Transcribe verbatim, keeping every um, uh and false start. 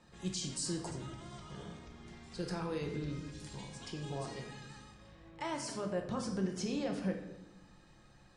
一起吃苦，嗯，所以他会嗯哦听话的。As for the possibility of her